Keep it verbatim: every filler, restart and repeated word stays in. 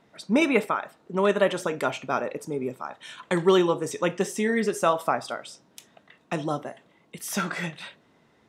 Maybe a five. In the way that I just like gushed about it, it's maybe a five. I really love this. Like the series itself, five stars. I love it. It's so good.